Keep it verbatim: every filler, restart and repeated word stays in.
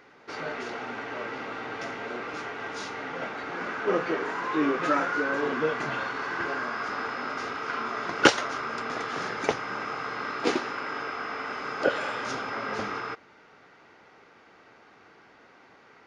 Okay, do the track there a little bit.